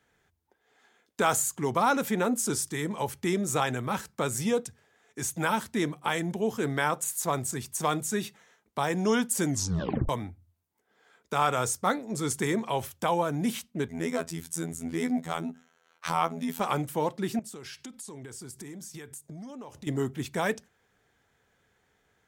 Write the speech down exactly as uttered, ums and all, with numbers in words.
Das globale Finanzsystem, auf dem seine Macht basiert, ist nach dem Einbruch im März zweitausendzwanzig bei Nullzinsen gekommen. Da das Bankensystem auf Dauer nicht mit Negativzinsen leben kann, haben die Verantwortlichen zur Stützung des Systems jetzt nur noch die Möglichkeit,